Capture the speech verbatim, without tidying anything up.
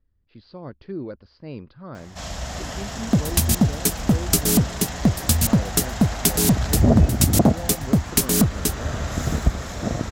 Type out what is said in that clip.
She saw it too at the same time.